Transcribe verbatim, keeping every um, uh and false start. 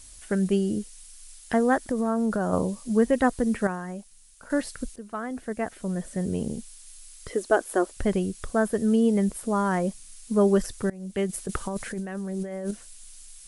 from thee. I let the wrong go, withered up and dry, cursed with divine forgetfulness in me. 'Tis but self-pity, pleasant, mean, and sly, low whispering bids the paltry memory live.